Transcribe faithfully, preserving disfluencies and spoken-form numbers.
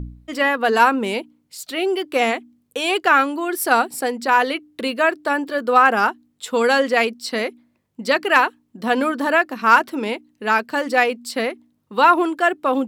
जायवलामे स्ट्रिंगकेँ एक आँगुरसँ सञ्चालित ट्रिगर तन्त्र द्वारा छोड़ल जाइत छै जकरा धनुर्धरक हाथमे राखल जाइत छै वा हुनकर पहुँचक बाहर राखल जाइत छै।